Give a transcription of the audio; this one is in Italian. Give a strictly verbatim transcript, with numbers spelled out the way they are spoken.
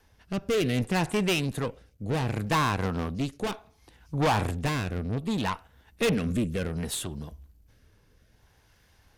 Appena entrati dentro, guardarono di qua, guardarono di là e non videro nessuno.